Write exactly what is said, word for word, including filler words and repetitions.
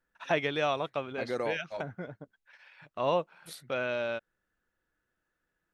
حاجة ليها علاقة حاجة بالأشباح. رعب. آه، ف